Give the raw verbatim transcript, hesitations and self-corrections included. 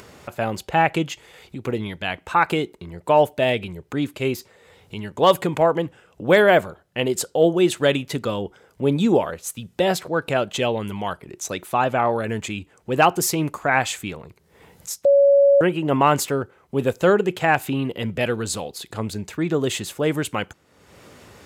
Half ounce package. You put it in your back pocket, in your golf bag, in your briefcase, in your glove compartment, wherever, and it's always ready to go when you are. It's the best workout gel on the market. It's like five hour energy without the same crash feeling. It's drinking a Monster with a third of the caffeine and better results. It comes in three delicious flavors. My